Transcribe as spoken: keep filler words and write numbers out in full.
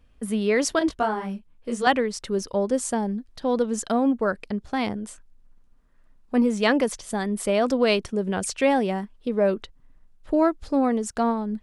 As the years went by, his letters to his oldest son told of his own work and plans. When his youngest son sailed away to live in Australia, he wrote, "Poor Plorn is gone.